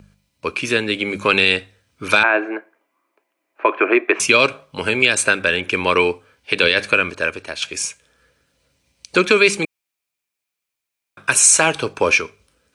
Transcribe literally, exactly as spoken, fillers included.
با کی زندگی میکنه، وزن، فاکتورهای بسیار مهمی هستن برای اینکه ما رو هدایت کنن به طرف تشخیص. دکتر ویس میگه از سر تا پاشو